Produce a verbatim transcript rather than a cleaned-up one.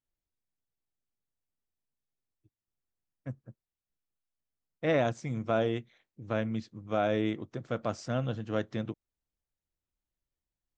É, assim, vai, vai, me- vai, o tempo vai passando, a gente vai tendo